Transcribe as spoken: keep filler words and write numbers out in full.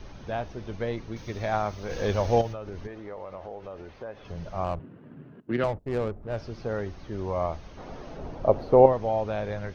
that's a debate we could have in a whole nother video and a whole nother session. Um, we don't feel it's necessary to uh, absorb all that energy.